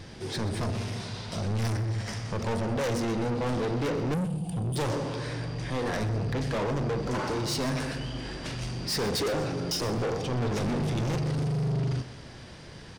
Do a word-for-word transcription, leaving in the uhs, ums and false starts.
sản phẩm ở nhà và có vấn đề gì liên quan đến điện nước ống dầu hay là ảnh hưởng kết cấu thì bên công ty sẽ sửa chữa toàn bộ cho mình là miễn phí hết.